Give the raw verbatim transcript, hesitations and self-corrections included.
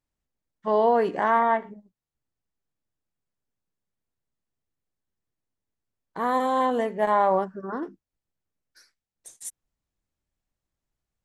Foi. Ai, ah, legal. Aham.